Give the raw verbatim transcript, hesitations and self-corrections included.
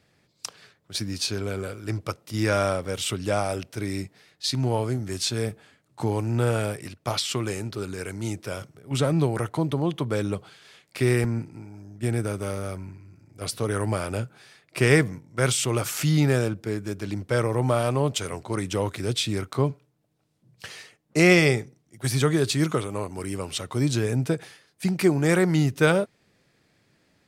come si dice, l'empatia verso gli altri, si muove invece con il passo lento dell'eremita, usando un racconto molto bello che viene da, da, da storia romana, che verso la fine del, de, dell'impero romano c'erano ancora i giochi da circo, e questi giochi da circo, se no moriva un sacco di gente, finché un eremita